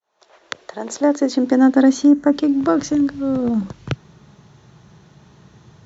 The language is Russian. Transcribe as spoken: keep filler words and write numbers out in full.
трансляция чемпионата россии по кикбоксингу